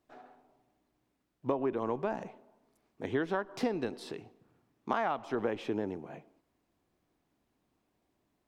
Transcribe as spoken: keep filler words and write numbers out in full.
but we don't obey. Now here's our tendency, my observation anyway.